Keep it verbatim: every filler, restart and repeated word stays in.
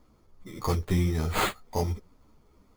containers on